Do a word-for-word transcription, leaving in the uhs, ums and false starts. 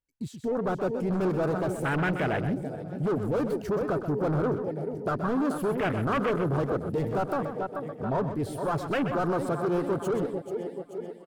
स्टोरबाट किनमेल गरेका सामानका लागि यो वैध छुटका कुपनहरू तपाईले स्वीकार नगर्नु भएको देख्दा त म विश्वास नै गर्न सकिरहेको छु।